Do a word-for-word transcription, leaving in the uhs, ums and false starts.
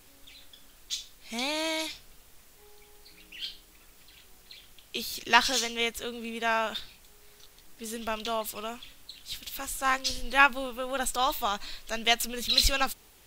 Hä? Ich lache, wenn wir jetzt irgendwie wieder... Wir sind beim Dorf, oder? Ich würde fast sagen, wir sind da, wo, wo das Dorf war. Dann wäre zumindest Mission auf...